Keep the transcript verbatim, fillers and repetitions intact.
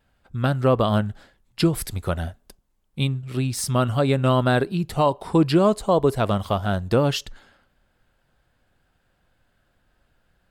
من را به آن جفت می کنند. این ریسمان‌های نامرئی تا کجا تاب و توان خواهند داشت؟